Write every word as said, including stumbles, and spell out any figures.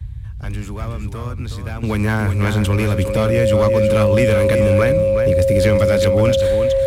Ens ho jugàvem tot, necessitàvem guanyar, només ens volia la victòria, jugar contra el líder en aquest moment i que estiguéssim empatats a punts.